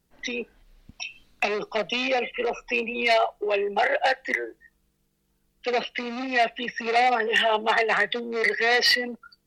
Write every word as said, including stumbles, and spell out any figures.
القضية الفلسطينية والمرأة الفلسطينية في صراعها مع العدو الغاشم